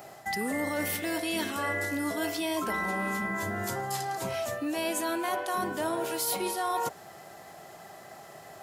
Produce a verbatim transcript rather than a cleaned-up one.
Tout refleurira, nous reviendrons. Mais en attendant, je suis en